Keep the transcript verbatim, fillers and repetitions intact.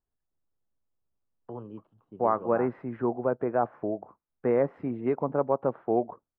Bonito de se Pô, ver agora jogar. esse jogo vai pegar fogo. P S G contra Botafogo.